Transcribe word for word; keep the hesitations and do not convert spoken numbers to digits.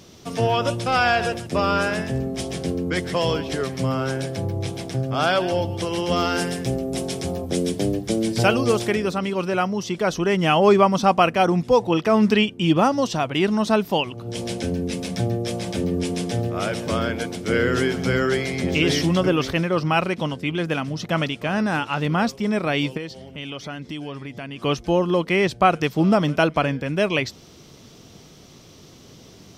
For the tie that binds, because you're mine, I walk the line. Saludos queridos amigos de la música sureña, hoy vamos a aparcar un poco el country y vamos a abrirnos al folk. Es uno de los géneros más reconocibles de la música americana, además tiene raíces en los antiguos británicos, por lo que es parte fundamental para entender la historia